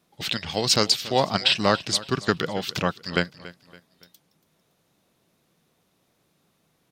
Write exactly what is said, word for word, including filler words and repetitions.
auf den Haushaltsvoranschlag des Bürgerbeauftragten lenken.